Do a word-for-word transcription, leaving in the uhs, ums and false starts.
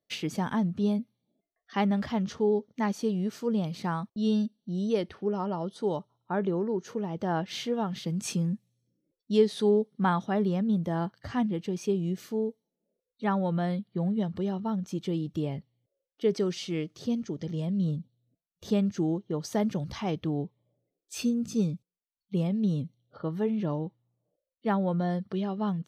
驶向岸边，还能看出那些渔夫脸上因一夜徒劳劳作而流露出来的失望神情。耶稣满怀怜悯地看着这些渔夫，让我们永远不要忘记这一点。这就是天主的怜悯。天主有三种态度：亲近、怜悯和温柔，让我们不要忘